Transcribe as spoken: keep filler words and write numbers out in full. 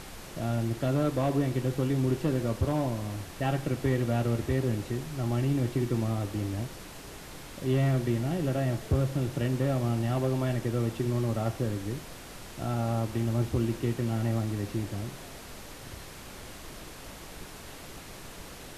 அந்த கதை பாபு என்கிட்ட சொல்லி முடித்ததுக்கப்புறம் கேரக்டர் பேர் வேறு ஒரு பேர் இருந்துச்சு, நான் மணின்னு வச்சுக்கிட்டுமா அப்படின்னேன். ஏன் அப்படின்னா, இல்லைடா என் பர்சனல் ஃப்ரெண்டு, அவன் ஞாபகமாக எனக்கு ஏதோ வச்சுக்கணுன்னு ஒரு ஆசை இருக்குது அப்படின்ற மாதிரி சொல்லி கேட்டு நானே வாங்கி வச்சுக்கிட்டேன்.